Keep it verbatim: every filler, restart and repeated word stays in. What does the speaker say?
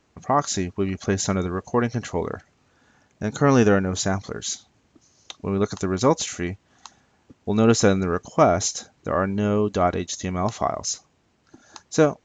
The proxy would be placed under the recording controller, and currently there are no samplers. When we look at the results tree, we'll notice that in the request there are no .html files. So